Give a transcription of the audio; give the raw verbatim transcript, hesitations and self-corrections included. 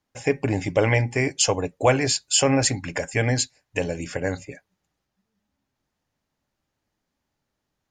hace principalmente sobre cuáles son las implicaciones de la diferencia.